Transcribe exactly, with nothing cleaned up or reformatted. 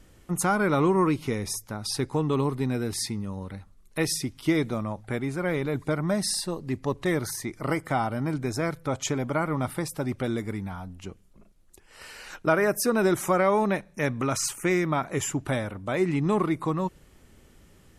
avanzare la loro richiesta secondo l'ordine del Signore. Essi chiedono per Israele il permesso di potersi recare nel deserto a celebrare una festa di pellegrinaggio. La reazione del faraone è blasfema e superba. Egli non riconosce